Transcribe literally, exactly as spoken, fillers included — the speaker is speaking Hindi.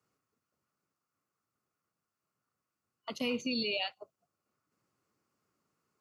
अच्छा इसीलिए यार।